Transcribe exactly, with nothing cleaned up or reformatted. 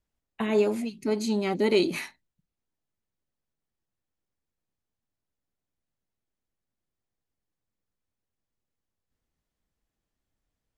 Ah, eu vi todinha, adorei.